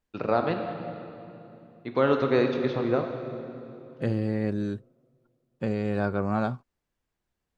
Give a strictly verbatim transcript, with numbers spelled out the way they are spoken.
El ramen. ¿Y cuál es el otro que he dicho que se me ha olvidado? El, eh, la carbonara.